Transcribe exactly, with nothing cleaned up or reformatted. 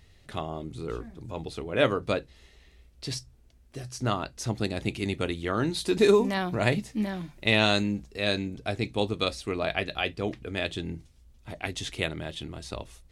comms or sure. Bumbles or whatever, but just that's not something I think anybody yearns to do. No. Right? No. And and I think both of us were like, I, I don't imagine, I, I just can't imagine myself